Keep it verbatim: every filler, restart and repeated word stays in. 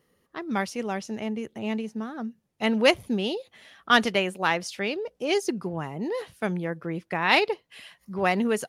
I'm Marcy Larson, Andy, Andy's mom. And with me on today's live stream is Gwen from Your Grief Guide. Gwen, who is